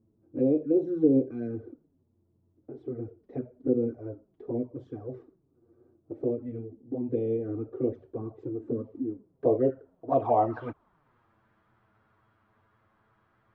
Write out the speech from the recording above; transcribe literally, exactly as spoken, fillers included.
Uh, this is a, a, a sort of tip that I, I taught myself. I thought, you know, one day I had a crushed box and I thought, you know, bugger, what harm can I